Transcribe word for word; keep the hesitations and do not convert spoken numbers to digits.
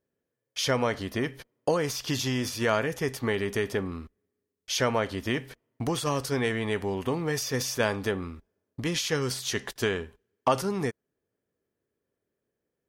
Şam'a gidip o eskiciyi ziyaret etmeli dedim. Şam'a gidip bu zatın evini buldum ve seslendim. Bir şahıs çıktı. Adın ne?